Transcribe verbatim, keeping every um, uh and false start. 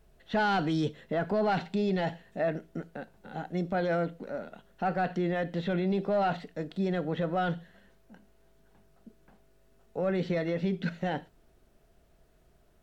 saavia ja kovasti kiinni niin paljon hakattiin, että se oli niin kovasti kiinni, kun se vaan oli siellä ja sitten